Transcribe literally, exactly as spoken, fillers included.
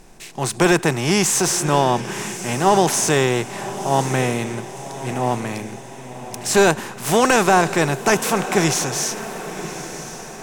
Ons bid dit in Jesus naam en almal sê amen en amen. So wonderwerke in 'n tyd van krisis.